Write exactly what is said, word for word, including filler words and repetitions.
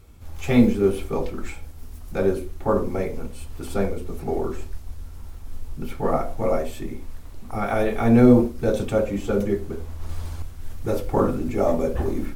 change those filters. That is part of maintenance, the same as the floors. That's where I, what I see. I, I, I know that's a touchy subject, but that's part of the job, I believe.